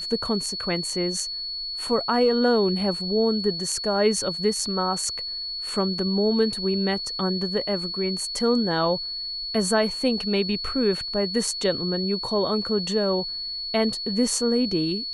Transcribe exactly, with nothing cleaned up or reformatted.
the consequences, for I alone have worn the disguise of this mask from the moment we met under the evergreens till now, as I think may be proved by this gentleman you call Uncle Joe, and this lady,